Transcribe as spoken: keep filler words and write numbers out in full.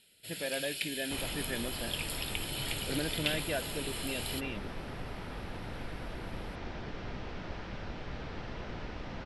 Paradise की बिरयानी काफ़ी famous है और मैंने सुना है कि आजकल उतनी अच्छी नहीं है।